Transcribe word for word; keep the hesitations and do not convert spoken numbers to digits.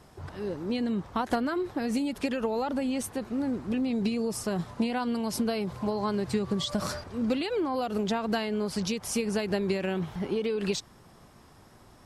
Менің ата-анам зейнеткерлер, олар да естіп, білмеймін, биыл осы мейрамның осындай болған өте өкінішті. Білемін олардың жағдайын осы жеті сегіз айдан бері ереуілге